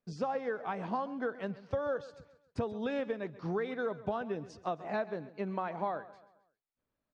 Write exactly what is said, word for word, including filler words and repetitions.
desire, I hunger and thirst to live in a greater abundance of heaven in my heart.